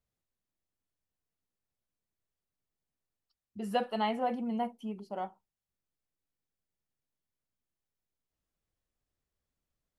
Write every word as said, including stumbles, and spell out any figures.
بالظبط، انا عايزه اجيب منها كتير بصراحه.